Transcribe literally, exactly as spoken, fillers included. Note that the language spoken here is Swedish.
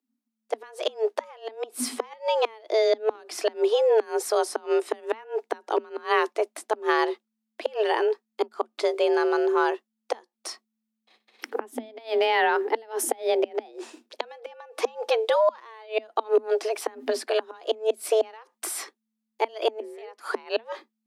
Det fanns inte heller missfärgningar i magslemhinnan så som förväntat om man har ätit de här pillren en kort tid innan man har dött. Vad säger dig det då? Eller vad säger det dig? Ja, men det man tänker då är ju om hon till exempel skulle ha injicerat eller injicerat själv